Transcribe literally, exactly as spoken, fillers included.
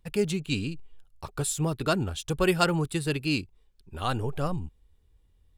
ప్యాకేజీకి అకస్మాత్తుగా నష్టపరిహారం వచ్చేసరికి నా నోట మాట రాలేదు.